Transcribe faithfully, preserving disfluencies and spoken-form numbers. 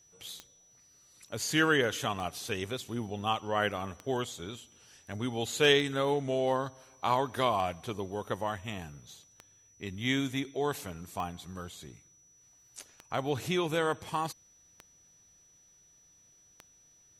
Assyria shall not save us. We will not ride on horses, and we will say no more, our God, to the work of our hands. In you the orphan finds mercy. I will heal their apostasy.